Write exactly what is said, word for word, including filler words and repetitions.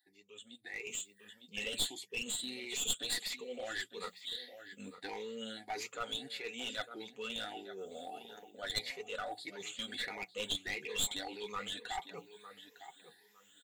de dois mil e dez, de dois mil e dez, e ele é de suspense, suspense psicológico, né? Então, basicamente, ali ele acompanha o, o agente federal, que no filme chama Ted Daniels, que é o Leonardo DiCaprio.